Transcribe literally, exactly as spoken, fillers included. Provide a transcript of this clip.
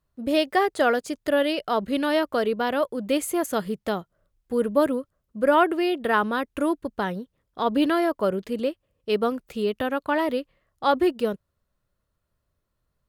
ଭେଗା ଚଳଚ୍ଚିତ୍ରରେ ଅଭିନୟ କରିବାର ଉଦ୍ଦେଶ୍ୟ ସହିତ ପୂର୍ବରୁ ବ୍ରଡୱେ ଡ୍ରାମା ଟ୍ରୁପ୍ ପାଇଁ ଅଭିନୟ କରୁଥିଲେ ଏବଂ ଥିଏଟର କଳାରେ ଅଭିଜ୍ଞ ।